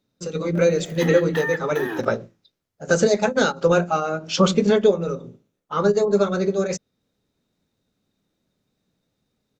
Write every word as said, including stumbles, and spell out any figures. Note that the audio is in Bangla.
সেরকমই প্রায় রেস্টুরেন্টে গেলে ওই টাইপের খাবারই দেখতে পাই। আর তাছাড়া এখানে না তোমার আহ সংস্কৃতিটা একটু অন্যরকম। আমাদের যেমন দেখো আমাদের কিন্তু অনেক